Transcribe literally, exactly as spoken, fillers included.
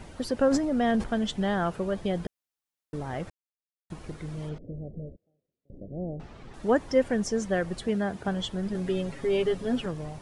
For supposing a man punished now for what he had done in life, he could be made to have no consequence at all. What difference is there between that punishment and being created miserable?